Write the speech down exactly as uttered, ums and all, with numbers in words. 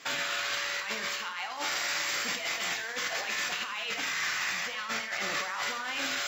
on your tile to get the dirt that likes to hide down there in the grout line.